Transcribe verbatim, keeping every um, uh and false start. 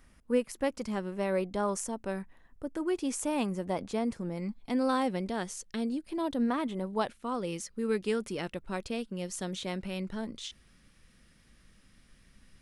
We expected to have a very dull supper, but the witty sayings of that gentleman enlivened us, and you cannot imagine of what follies we were guilty after partaking of some champagne punch.